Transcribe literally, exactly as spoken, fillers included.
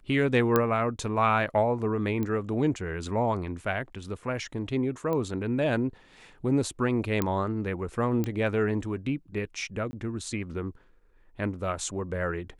Here they were allowed to lie all the remainder of the winter, as long, in fact, as the flesh continued frozen, and then, when the spring came on, they were thrown together into a deep ditch dug to receive them, and thus were buried.